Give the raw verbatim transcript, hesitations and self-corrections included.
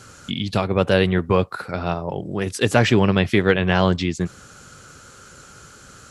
You talk about that in your book. Uh, it's it's actually one of my favorite analogies. And